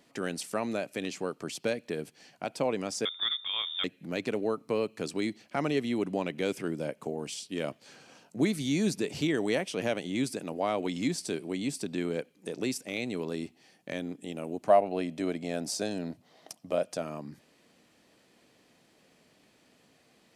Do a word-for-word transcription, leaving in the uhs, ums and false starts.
doctrines from that finished work perspective, I told him, I said, make it a workbook, because we, how many of you would want to go through that course? Yeah. We've used it here. We actually haven't used it in a while. We used to, we used to do it at least annually, and, you know, we'll probably do it again soon. But, um,